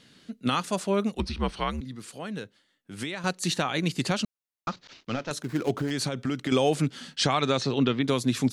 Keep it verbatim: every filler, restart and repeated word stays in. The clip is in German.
nachverfolgen und sich mal fragen, liebe Freunde, wer hat sich da eigentlich die Taschen gemacht? Man hat das Gefühl, okay, ist halt blöd gelaufen, schade, dass das unter Windhorst nicht funktioniert.